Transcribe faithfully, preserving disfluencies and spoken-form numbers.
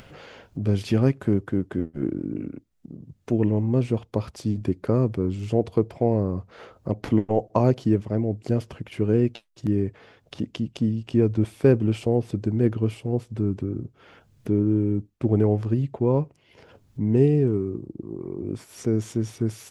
Ben, je dirais que, que, que, euh, pour la majeure partie des cas, ben, j'entreprends un, un plan A qui est vraiment bien structuré, qui est, qui, qui, qui, qui a de faibles chances, de maigres chances de, de, de tourner en vrille, quoi. Mais euh, c'est c'est- c'est-